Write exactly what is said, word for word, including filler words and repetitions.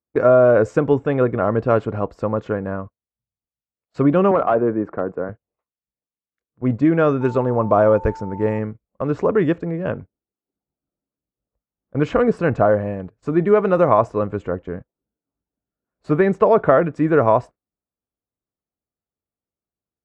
Uh, a simple thing like an Armitage would help so much right now. So we don't know what either of these cards are. We do know that there's only one Bioethics in the game. On the Celebrity Gifting again. And they're showing us their entire hand. So they do have another hostile infrastructure. So they install a card, it's either a hostile.